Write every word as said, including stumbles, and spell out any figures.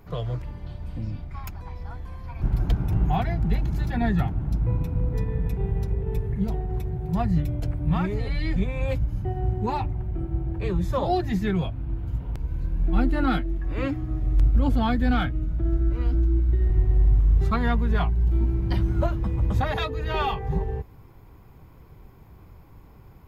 と思う、うん、あれ電気ついてないじゃん。いやマジマジ、えー、わえ嘘工事してるわ。開いてない。えローソン開いてない。最悪じゃ最悪じゃ